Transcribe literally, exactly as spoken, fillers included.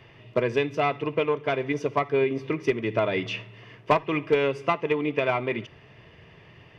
Prezența trupelor care vin să facă instrucție militară aici. Faptul că Statele Unite ale Americii